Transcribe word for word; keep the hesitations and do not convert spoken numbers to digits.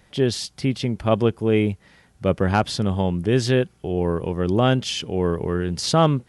just teaching publicly, but perhaps in a home visit or over lunch or, or in some